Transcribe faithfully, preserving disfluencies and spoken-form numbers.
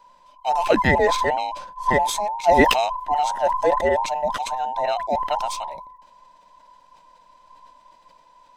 গতকাল অনুষ্ঠানে ফেন্সি জয়িতা পুরস্কার বের করার জন্য কিছু জন্য ওর কথা শুনে